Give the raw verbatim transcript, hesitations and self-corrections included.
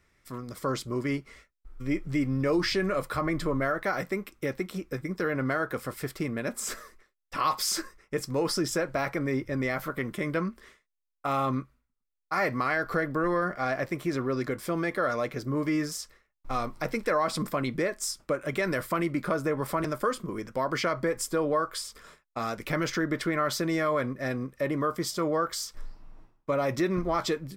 from the first movie. The the notion of coming to America, I think I think he, I think they're in America for fifteen minutes tops. It's mostly set back in the in the African kingdom. Um, I admire Craig Brewer. I, I think he's a really good filmmaker. I like his movies. Um, I think there are some funny bits, but again, they're funny because they were funny in the first movie. The barbershop bit still works. Uh, the chemistry between Arsenio and and Eddie Murphy still works. But I didn't watch it